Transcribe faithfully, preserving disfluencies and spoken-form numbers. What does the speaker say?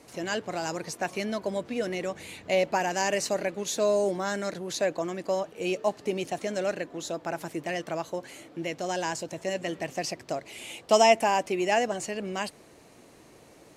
por la labor que está haciendo como pionero eh, para dar esos recursos humanos, recursos económicos y optimización de los recursos para facilitar el trabajo de todas las asociaciones del tercer sector. Todas estas actividades van a ser más